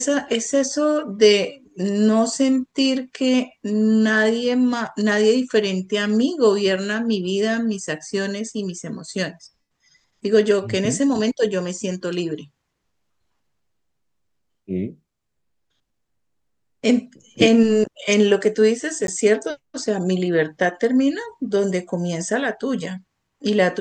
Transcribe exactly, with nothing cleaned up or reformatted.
es eso de no sentir que nadie, ma, nadie diferente a mí gobierna mi vida, mis acciones y mis emociones. Digo yo que en ese momento yo me siento libre. Sí. En, en, en lo que tú dices es cierto, o sea, mi libertad termina donde comienza la tuya. Y la